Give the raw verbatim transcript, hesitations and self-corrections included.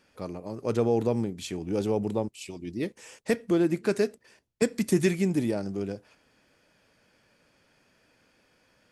bakarlar. Acaba oradan mı bir şey oluyor? Acaba buradan bir şey oluyor diye. Hep böyle dikkat et. Hep bir tedirgindir yani böyle.